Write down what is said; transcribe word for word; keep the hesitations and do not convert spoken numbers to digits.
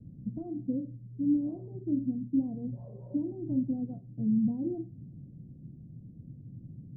Entonces, numerosos ejemplares se han encontrado en varias